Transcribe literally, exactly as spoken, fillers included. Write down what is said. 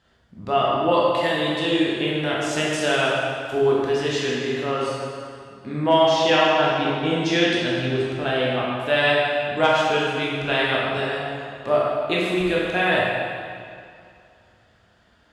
But what can he do in that centre forward position? Because Martial has been injured and he was playing up there. Rashford has been playing up there. But if we compare